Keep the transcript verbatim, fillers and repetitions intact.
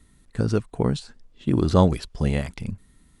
because, of course, she was always play acting.